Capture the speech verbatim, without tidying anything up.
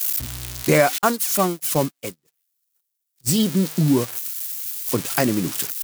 Der Anfang vom Ende. Sieben Uhr und eine Minute.